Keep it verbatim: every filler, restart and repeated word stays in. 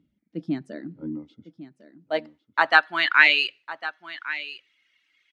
the cancer. Diagnosis. The cancer. Like Diagnosis. at that point, I at that point I